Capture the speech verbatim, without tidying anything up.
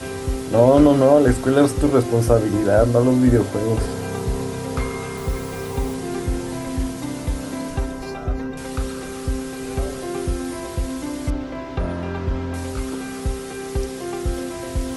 No, no, no, la escuela es tu responsabilidad, no los videojuegos.